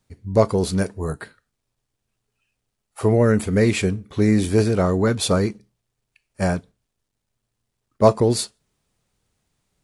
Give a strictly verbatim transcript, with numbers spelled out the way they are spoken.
Buckles Network. For more information, please visit our website at buckles